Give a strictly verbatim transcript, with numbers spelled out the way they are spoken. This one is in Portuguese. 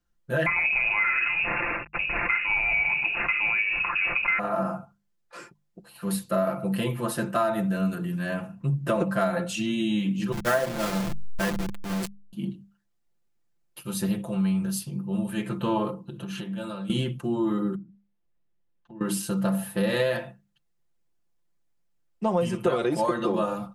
né? Ah, o que você tá, com quem que você tá lidando ali, né? Então, cara, de, de lugar na, na que, que você recomenda, assim? Vamos ver que eu tô, eu tô chegando ali por, por Santa Fé, Não, mas indo então, pra era isso que eu tô. Córdoba.